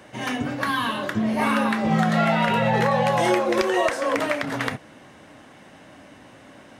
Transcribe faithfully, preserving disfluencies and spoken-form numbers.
And I, wow.